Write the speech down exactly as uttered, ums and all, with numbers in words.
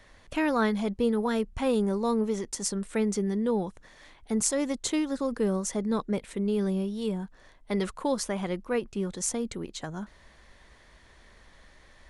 Caroline had been away paying a long visit to some friends in the north, and so the two little girls had not met for nearly a year, and of course they had a great deal to say to each other.